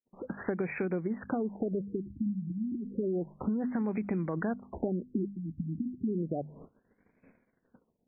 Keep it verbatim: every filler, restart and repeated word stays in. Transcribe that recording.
swego środowiska i przede wszystkim jest niesamowitym bogactwem i cywilizacji.